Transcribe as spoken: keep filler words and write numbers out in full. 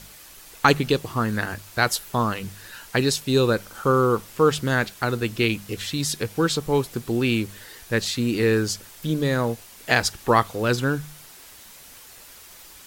I could get behind that. That's fine. I just feel that her first match out of the gate, if she's, if we're supposed to believe that she is female-esque Brock Lesnar,